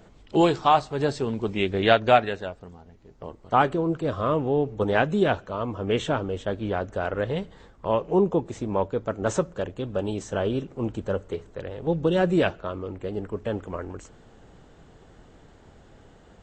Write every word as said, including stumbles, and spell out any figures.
वो एक खास वजह से उनको दिए गए, यादगार जैसे आप फरमाने के तौर पर, ताकि उनके यहाँ वो बुनियादी अहकाम हमेशा हमेशा की यादगार रहें और उनको किसी मौके पर नस्ब करके बनी इसराइल उनकी तरफ देखते रहें। वो बुनियादी अहकाम है उनके जिनको टेन कमांडमेंट्स